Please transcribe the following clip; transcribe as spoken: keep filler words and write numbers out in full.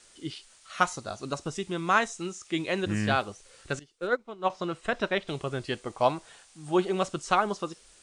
Ich hasse das. Und das passiert mir meistens gegen Ende des hm. Jahres. Dass ich irgendwann noch so eine fette Rechnung präsentiert bekomme, wo ich irgendwas bezahlen muss, was ich